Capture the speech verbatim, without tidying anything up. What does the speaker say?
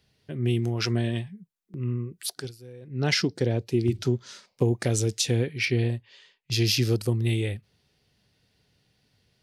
my môžeme skrze našu kreativitu poukázať, že, že život vo mne je.